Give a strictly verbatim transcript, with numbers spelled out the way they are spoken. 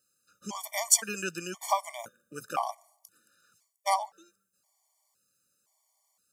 who have entered into the new covenant with God. Now,